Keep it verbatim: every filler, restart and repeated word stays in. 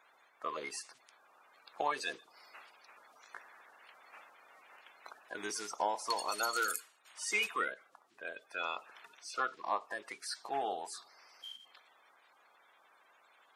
the least. Poison. And this is also another secret that uh, certain authentic schools